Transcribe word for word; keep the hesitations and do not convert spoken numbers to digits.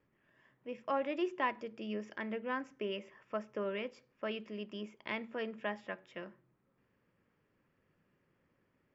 We've already started to use underground space for storage, for utilities, and for infrastructure.